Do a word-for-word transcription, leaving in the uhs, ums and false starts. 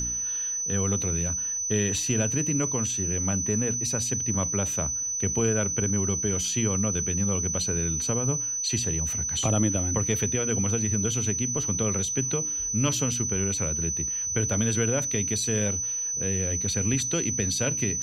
eh, o el otro día. Eh, si el Atleti no consigue mantener esa séptima plaza que puede dar premio europeo sí o no, dependiendo de lo que pase del sábado, sí sería un fracaso. Para mí también. Porque efectivamente, como estás diciendo, esos equipos, con todo el respeto, no son superiores al Atleti. Pero también es verdad que hay que ser, eh, hay que ser listo y pensar que